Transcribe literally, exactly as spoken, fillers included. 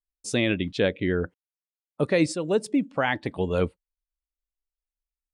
sanity check here. Okay, so let's be practical though.